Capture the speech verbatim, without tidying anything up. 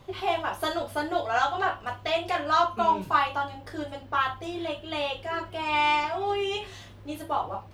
เพลงแบบสนุกสนุกแล้วเราก็แบบมาเต้นกันรอบกองไฟตอนกลางคืนเป็นปาร์ตี้เล็กๆก็แกอุ้ยนี่จะบอกว่า